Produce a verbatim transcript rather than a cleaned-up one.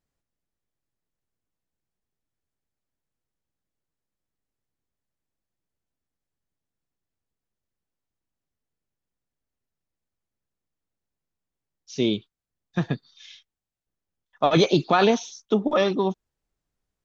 Sí. Oye, ¿y cuál es tu juego